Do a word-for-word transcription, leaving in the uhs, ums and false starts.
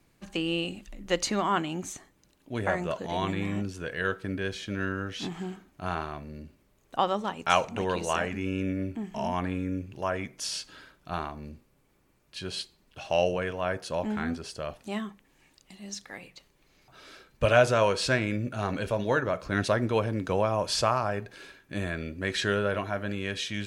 the the two awnings. We have the awnings, the air conditioners, mm-hmm. um, all the lights, outdoor like lighting, mm-hmm. awning lights, um, just hallway lights, all mm-hmm. kinds of stuff. Yeah, it is great. But as I was saying, um, if I'm worried about clearance, I can go ahead and go outside and make sure that I don't have any issues.